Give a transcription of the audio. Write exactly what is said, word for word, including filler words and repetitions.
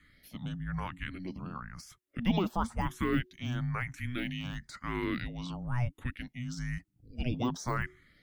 so maybe you're not getting in other areas. I built my first website in nineteen ninety-eight. Uh, it was a real quick and easy little website.